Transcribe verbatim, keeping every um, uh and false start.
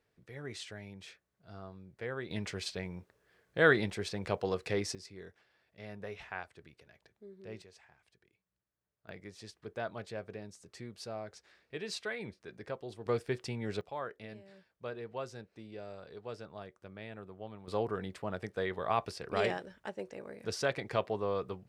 Very strange. Um, very interesting. Very interesting couple of cases here. And they have to be connected. Mm-hmm. They just have to be. Like, it's just with that much evidence, the tube socks. It is strange that the couples were both fifteen years apart, and yeah. but it wasn't the uh, it wasn't like the man or the woman was older in each one. I think they were opposite, right? Yeah, I think they were. Yeah. The second couple, the the